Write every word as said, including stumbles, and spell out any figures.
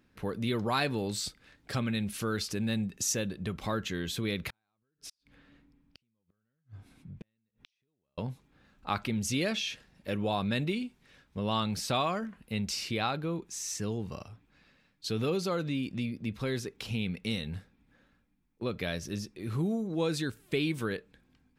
The arrivals coming in first, and then said departures. So we had Kai Havertz, Timo Werner, Ben Chilwell, Hakim Ziyech, Edouard Mendy, Malang Sarr, and Thiago Silva. So those are the, the, the players that came in. Look, guys, is who was your favorite